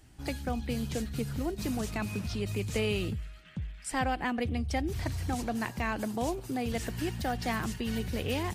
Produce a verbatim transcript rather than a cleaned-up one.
កិច្ចព្រមព្រៀងជនភៀសខ្លួនជាមួយកម្ពុជាទៀតទេសហរដ្ឋអាមេរិកនិងចិនស្ថិតក្នុងដំណាក់កាលដំបូងនៃលទ្ធភាពចរចាអំពីនុយក្លេអ៊ែរ